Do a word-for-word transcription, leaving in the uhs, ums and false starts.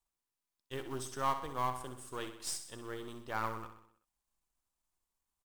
It was dropping off in flakes and raining down